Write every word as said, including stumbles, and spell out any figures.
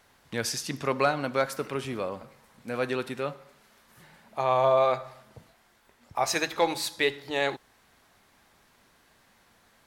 Měl jsi s tím problém, nebo jak jsi to prožíval? Nevadilo ti to? Uh, asi teďkom zpětně